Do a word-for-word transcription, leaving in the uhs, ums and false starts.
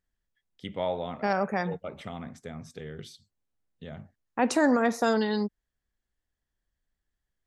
Keep all on oh, okay. all electronics downstairs. Yeah. I turned my phone in